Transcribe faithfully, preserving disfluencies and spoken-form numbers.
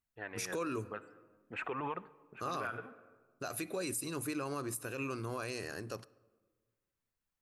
مش يعني كله. بس مش كله برضه، مش كله اه، بيعلمه. لا في كويسين وفي اللي هما بيستغلوا ان هو ايه، انت